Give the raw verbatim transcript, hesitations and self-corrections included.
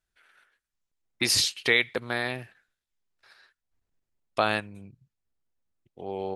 इस स्टेट में पन वो